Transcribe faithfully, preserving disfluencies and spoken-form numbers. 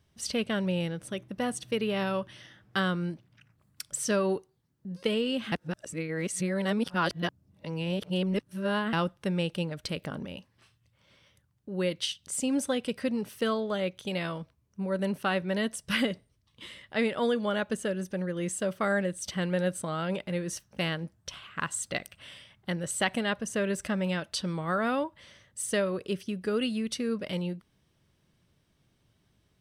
Take on Me, and it's like the best video. Um, so they have a series about the making of Take on Me, which seems like it couldn't fill like, you know, more than five minutes, but I mean, only one episode has been released so far and it's ten minutes long, and it was fantastic. And the second episode is coming out tomorrow. So if you go to YouTube and you